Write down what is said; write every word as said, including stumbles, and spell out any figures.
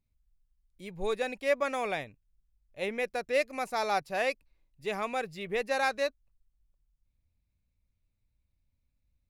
ई भोजन के बनौलनि? एहिमे ततेक मसाला छैक जे हमर जीभे जरा देत।